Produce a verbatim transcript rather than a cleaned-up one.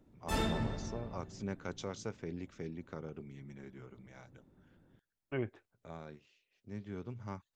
Atlamazsa, aksine kaçarsa fellik fellik ararım yemin ediyorum yani. Evet. Ay, ne diyordum? Ha,